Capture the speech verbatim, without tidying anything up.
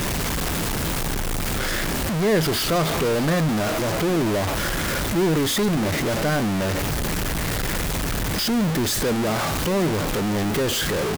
Jeesus tahtoo mennä ja tulla juuri sinne ja tänne syntisten ja toivottomien keskellä.